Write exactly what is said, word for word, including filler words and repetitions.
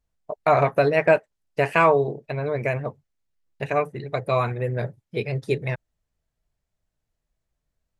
เปล่าครับตอนแรกก็จะเข้าอันนั้นเหมือนกันครับจะเข้าศิลปากรเป็นแบบเอกอังกฤษไหมครับ